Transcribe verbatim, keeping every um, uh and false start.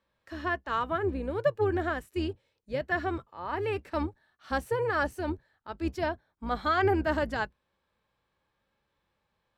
कः तावान् विनोदपूर्णः अस्ति यत् अहम् आलेखं हसन् आसम्, अपि च महानन्दः जातः।